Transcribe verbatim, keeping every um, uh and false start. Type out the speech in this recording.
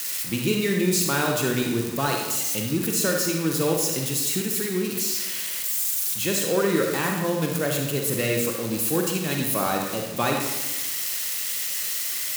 Begin your new smile journey with Byte, and you can start seeing results in just two to three weeks. Just order your at-home impression kit today for only fourteen ninety-five at Byte.